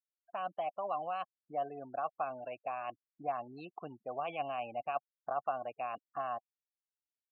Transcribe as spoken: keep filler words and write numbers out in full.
ตามแต่ก็หวังว่าอย่าลืมรับฟังรายการอย่างนี้คุณจะว่ายังไงนะครับรับฟังรายการอาจ